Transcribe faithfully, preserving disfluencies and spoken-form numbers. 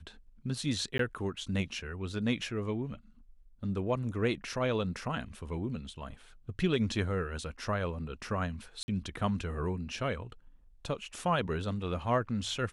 Missus Eyrecourt's nature was the nature of a woman, and the one great trial and triumph of a woman's life, appealing to her as a trial and a triumph seemed to come to her own child, touched fibres under the hardened surface